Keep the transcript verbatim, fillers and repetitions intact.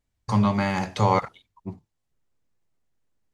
Secondo me Thor.